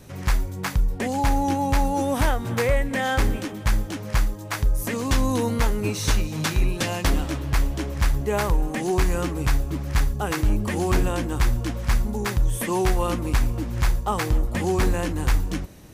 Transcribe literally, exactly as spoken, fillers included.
uhambe nami zungangishilana dawo yami ayikholana buso wami awukholana